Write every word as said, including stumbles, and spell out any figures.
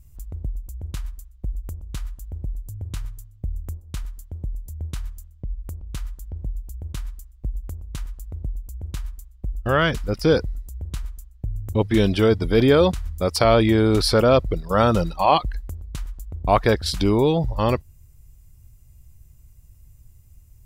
Alright, that's it. Hope you enjoyed the video. That's how you set up and run an A U C, A U C X Dual on a